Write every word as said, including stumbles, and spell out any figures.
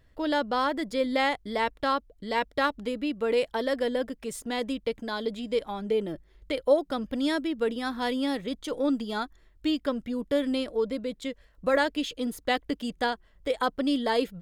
कोला बाद जेल्लै लैपटाप लैपटाप दे बी बड़े अलग अलग किस्मै दी टेक्नोलाजी दे औंदे न ते ओह् कंपनियां बी बड़ियां हारियां रिच होंदियां भी कम्पयूटर ने ओह्दे बिच बड़ा किश इंस्पैक्ट कीता ते अपनी लाईफ